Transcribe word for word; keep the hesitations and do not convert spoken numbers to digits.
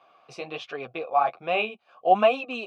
this industry a bit like me, or maybe